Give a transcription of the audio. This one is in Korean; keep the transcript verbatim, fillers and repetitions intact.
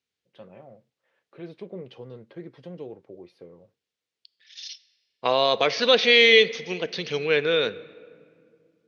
잖아요. 그래서 쪼끔 저는 되게 부정적으로 보고 있어요. 아 말씀하신 부분 같은 경우에는